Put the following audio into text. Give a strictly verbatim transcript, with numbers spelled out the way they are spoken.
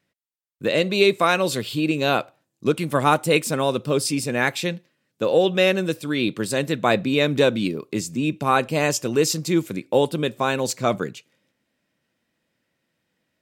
The N B A Finals are heating up. Looking for hot takes on all the postseason action? The Old Man and the Three, presented by B M W, is the podcast to listen to for the ultimate finals coverage.